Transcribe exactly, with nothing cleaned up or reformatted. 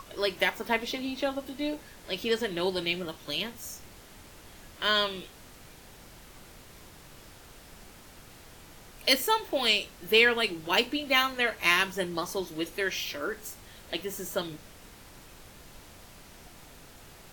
like, that's the type of shit he shows up to do. Like, he doesn't know the name of the plants. Um, at some point, they're, like, wiping down their abs and muscles with their shirts. Like, this is some